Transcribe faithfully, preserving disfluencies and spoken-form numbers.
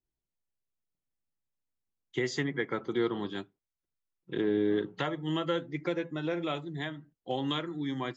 Kesinlikle katılıyorum hocam. Ee, tabii buna da dikkat etmeleri lazım. Hem onların uyum